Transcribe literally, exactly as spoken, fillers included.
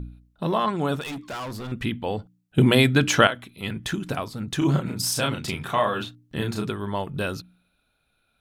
along with eight thousand people who made the trek in two thousand two hundred seventeen cars into the remote desert.